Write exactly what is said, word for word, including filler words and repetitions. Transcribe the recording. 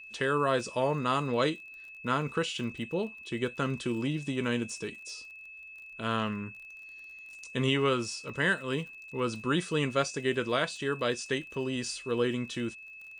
terrorize all non-white, non-Christian people to get them to leave the United States. Um, and he was, apparently, was briefly investigated last year by state police relating to